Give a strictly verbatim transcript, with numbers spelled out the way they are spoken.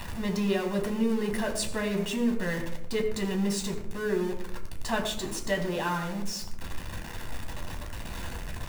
Medea, with a newly cut spray of juniper, dipped in a mystic brew, touched its deadly eyes.